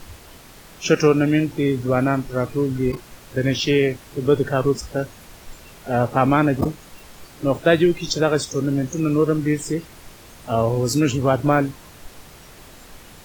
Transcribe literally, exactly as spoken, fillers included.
ښه ټورنمنټ دی، ځوانان پر راټول دي، د نشې د بدو کارو څخه په امانه دي. نو خدای دې وکړي چې دغسې ټورنمنټونه نور هم ډېر شي او زموږ هېوادمال